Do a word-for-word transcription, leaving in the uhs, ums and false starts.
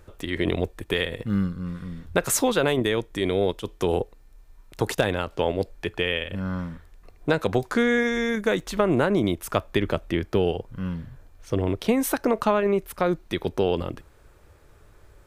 っていうふうに思ってて、うんうんうん、なんかそうじゃないんだよっていうのをちょっと解きたいなとは思ってて、うん、なんか僕が一番何に使ってるかっていうと、うん、その検索の代わりに使うっていうことなんで、